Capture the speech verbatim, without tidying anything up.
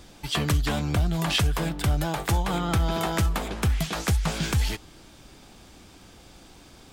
که میگن من عاشق تنوعم.